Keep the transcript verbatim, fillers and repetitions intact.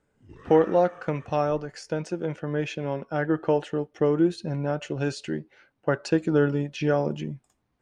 Portlock compiled extensive information on agricultural produce and natural history, particularly geology.